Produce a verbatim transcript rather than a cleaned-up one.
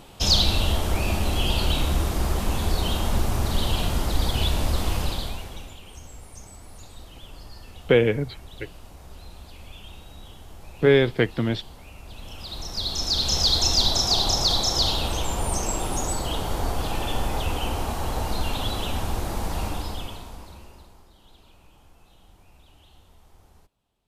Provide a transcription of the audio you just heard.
Perfecto. Perfecto, me...